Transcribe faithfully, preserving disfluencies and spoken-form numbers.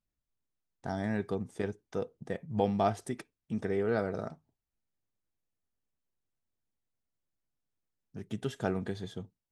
También el concierto de Bombastic, increíble, la verdad. El Quito Escalón, ¿qué es eso?